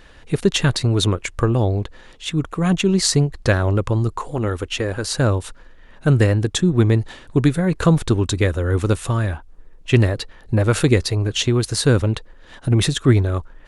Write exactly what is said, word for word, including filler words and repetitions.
If the chatting was much prolonged, she would gradually sink down upon the corner of a chair herself, and then the two women would be very comfortable together over the fire, Jeanette never forgetting that she was the servant, and Missus Greenow